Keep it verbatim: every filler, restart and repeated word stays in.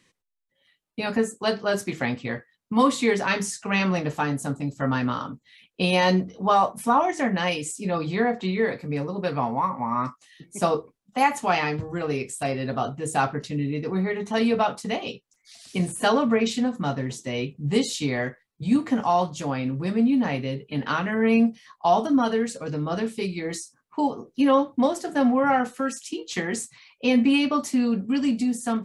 You know, because let, let's be frank here. Most years I'm scrambling to find something for my mom. And while flowers are nice, you know, year after year, it can be a little bit of a wah wah. So that's why I'm really excited about this opportunity that we're here to tell you about today. In celebration of Mother's Day this year, you can all join Women United in honoring all the mothers or the mother figures who, you know, most of them were our first teachers, and be able to really do something